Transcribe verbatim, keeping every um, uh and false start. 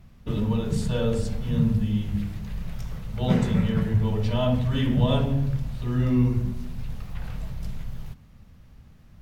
And what it says in the bulletin here, we go John three, one through